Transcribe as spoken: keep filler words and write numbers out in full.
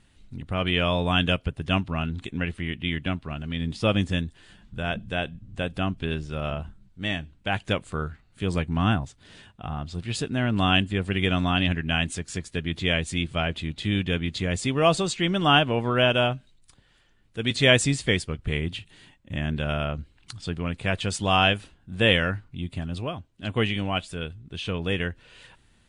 You're probably all lined up at the dump run, getting ready for your do your dump run. I mean, in Southington, that that that dump is uh, man backed up for feels like miles. Um, so if you're sitting there in line, feel free to get online. eight hundred, nine six six, W T I C, five two two W T I C. We're also streaming live over at uh, W T I C's Facebook page, and uh, so if you want to catch us live there, you can as well. And of course, you can watch the the show later.